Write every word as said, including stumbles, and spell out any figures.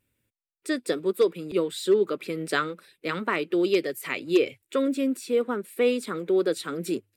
这整部作品有十五个篇章，两百多页的彩页，中间切换非常多的场景，